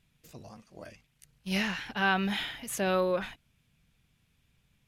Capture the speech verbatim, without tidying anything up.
along the way? Yeah. Um, so